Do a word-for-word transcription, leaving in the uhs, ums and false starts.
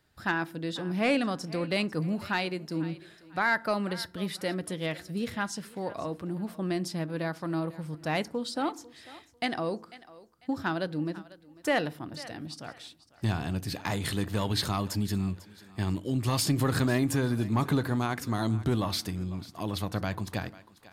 opgave dus om helemaal te doordenken, hoe ga je dit doen? Waar komen de briefstemmen terecht? Wie gaat ze vooropenen? Hoeveel mensen hebben we daarvoor nodig? Hoeveel tijd kost dat? En ook, hoe gaan we dat doen met het tellen van de stemmen straks? Ja, en het is eigenlijk wel beschouwd niet een, ja, een ontlasting voor de gemeente die het makkelijker maakt, maar een belasting. Alles wat daarbij komt kijken.